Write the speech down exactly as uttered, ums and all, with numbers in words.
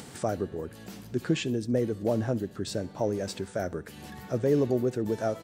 Fiberboard. The cushion is made of one hundred percent polyester fabric, available with or without